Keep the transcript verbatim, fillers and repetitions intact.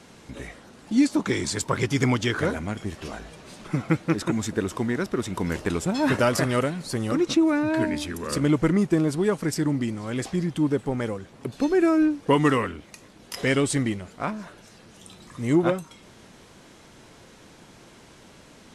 ¿Y esto qué es? ¿Espagueti de molleja? Calamar virtual. Es como si te los comieras, pero sin comértelos. Ah. ¿Qué tal, señora? Señor. Konnichiwa. Konnichiwa. Si me lo permiten, les voy a ofrecer un vino, el espíritu de Pomerol. Pomerol. Pomerol. Pero sin vino. Ah. Ni uva. Ah.